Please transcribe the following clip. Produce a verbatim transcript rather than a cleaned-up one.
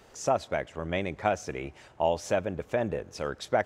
Suspects remain in custody. All seven defendants are expected